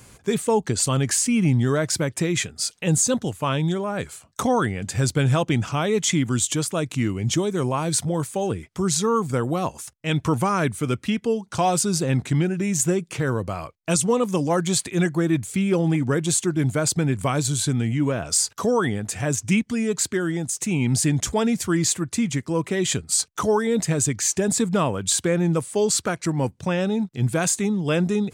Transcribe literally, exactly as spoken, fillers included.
They focus on exceeding your expectations and simplifying your life. Corient has been helping high achievers just like you enjoy their lives more fully, preserve their wealth, and provide for the people, causes, and communities they care about. As one of the largest integrated fee-only registered investment advisors in the U S, Corient has deeply experienced teams in twenty-three strategic locations. Corient has extensive knowledge spanning the full spectrum of planning, investing, lending,